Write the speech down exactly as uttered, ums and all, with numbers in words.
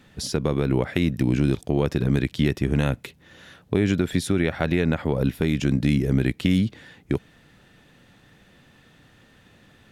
السبب الوحيد لوجود القوات الأمريكية هناك. ويوجد في سوريا حاليا نحو ألفي جندي أمريكي